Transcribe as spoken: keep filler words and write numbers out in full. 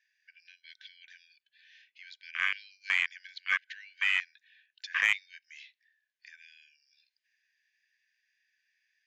And the number called him up. He was about an hour away, and him and his wife drove in to hang with me. And, um...